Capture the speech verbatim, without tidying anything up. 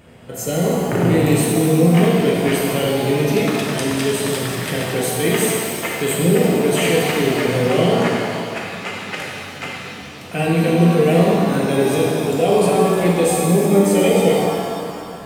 So, here is full movement with respect to unity and just counter space. Just move, just shift to around. And you can look around, and that is it. That was how to create this movement selection.